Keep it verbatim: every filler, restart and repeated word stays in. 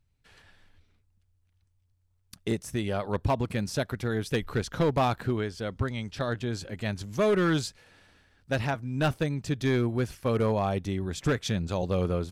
It's the uh, Republican Secretary of State, Chris Kobach, who is uh, bringing charges against voters that have nothing to do with photo I D restrictions, although those